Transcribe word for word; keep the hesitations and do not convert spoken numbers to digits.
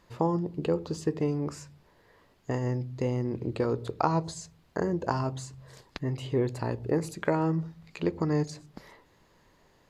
phone, go to settings, and then go to apps and apps, and here type Instagram, click on it,